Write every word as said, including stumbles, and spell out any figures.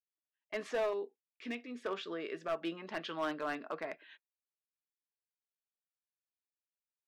And so connecting socially is about being intentional and going, okay,